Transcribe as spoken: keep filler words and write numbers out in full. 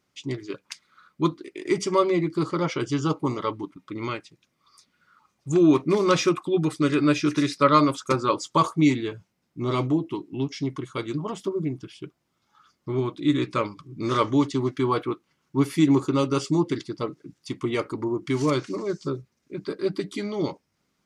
Нельзя. Вот этим Америка хороша, здесь законы работают, понимаете. Вот, ну, насчет клубов, насчет ресторанов сказал, с похмелья на работу лучше не приходи. Ну, просто выгонь-то все. Вот, или там на работе выпивать. Вот вы в фильмах иногда смотрите, там, типа, якобы выпивают. Ну, это, это, это кино.